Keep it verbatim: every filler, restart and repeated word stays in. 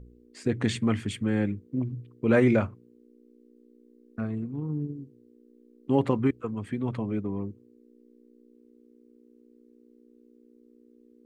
سكة شمال في شمال. مم. وليلى. أيوة. نقطة بيضاء، ما في نقطة بيضاء برضه.